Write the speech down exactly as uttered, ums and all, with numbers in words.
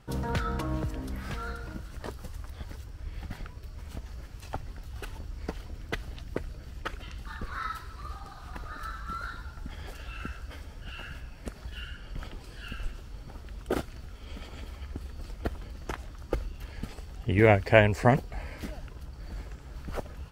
Are you okay in front?